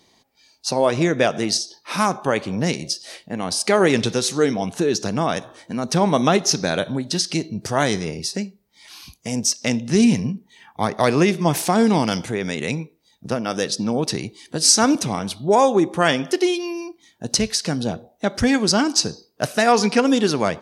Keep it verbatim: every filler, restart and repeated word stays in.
So I hear about these heartbreaking needs, and I scurry into this room on Thursday night, and I tell my mates about it, and we just get and pray there, you see. And and then I, I leave my phone on in prayer meeting. I don't know if that's naughty, but sometimes while we're praying, da-ding, a text comes up. Our prayer was answered a thousand kilometres away.